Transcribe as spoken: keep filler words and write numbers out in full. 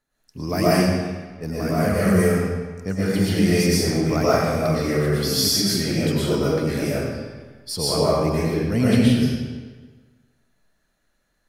light in my area. Every three days it will be black in the area from six p m to eleven p m So I will make arrangements